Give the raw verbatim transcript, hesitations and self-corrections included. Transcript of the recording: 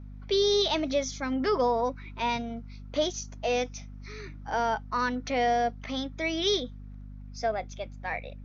copy images from Google and paste it uh, onto Paint three D. So let's get started.